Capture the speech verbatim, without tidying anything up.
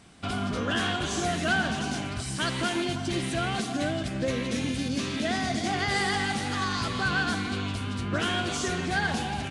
Brown sugar, how come you taste so good, baby? Yeah, yeah, Papa. Brown sugar.